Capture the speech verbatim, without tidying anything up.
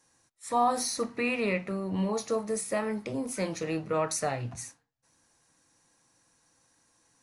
far superior to most of the seventeenth century broadsides.